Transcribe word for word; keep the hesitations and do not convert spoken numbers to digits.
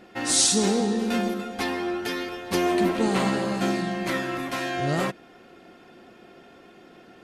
So goodbye.